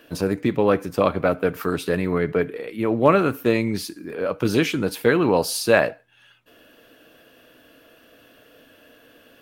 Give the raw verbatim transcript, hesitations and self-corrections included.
So I think people like to talk about that first anyway. But, you know, one of the things, a position that's fairly well set